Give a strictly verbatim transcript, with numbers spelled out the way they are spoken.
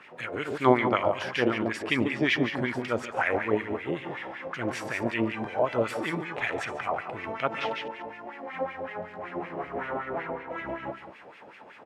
Eröffnung der Ausstellung des chinesischen Künstlers Ai Weiwei, Transcending Borders im Kaiserpark in Beijing.